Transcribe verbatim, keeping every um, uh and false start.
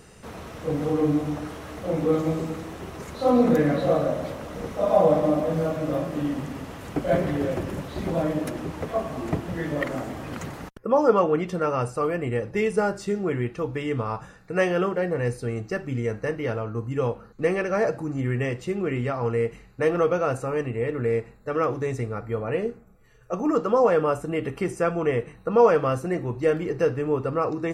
공부를 공부는 성공되냐 사다 따라와나 옛날보다 이 백기의 시간이 확보 이게 뭐냐 တမောင်းငယ်မှာဝန်ကြီးဌာနကဆောင်ရွက်နေတဲ့အသေးစားချင်းငွေတွေထုတ်ပေးရေးမှာတနိုင်ငံလုံးတိုင်းနိုင်ငံနဲ့ဆိုရင်ကျပ်ဘီလီယံတန်းတရာလောက်လိုပြီးတော့နိုင်ငံတကာရဲ့အကူအညီတွေနဲ့ချင်းငွေတွေရအောင်လဲနိုင်ငံတော်ဘက်ကဆောင်ရွက်နေတယ်လို့လည်းသမ္မတဦးသိန်းစိန်ကပြောပါတယ်အခုလိုတမောင်းဝိုင်မှာစနစ်တစ်ခေတ်စမ်းဖို့နဲ့တမောင်းဝိုင်မှာစနစ်ကိုပြန်ပြီးအသက်သွင်းဖို့သမ္မတဦးသိန်း